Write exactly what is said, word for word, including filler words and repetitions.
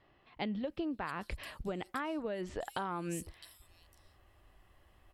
And looking back, when I was um,